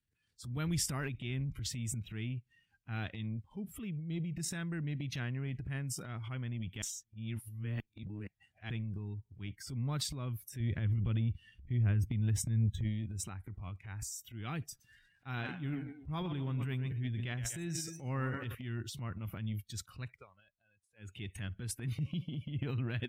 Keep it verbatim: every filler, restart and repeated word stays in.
So when we start again for season three, uh, in hopefully maybe December, maybe January, it depends uh, how many we get every single week. So much love to everybody who has been listening to the Slacker podcasts throughout. Uh, you're probably wondering who the guest is, or if you're smart enough and you've just clicked on it and it says Kate Tempest, then you already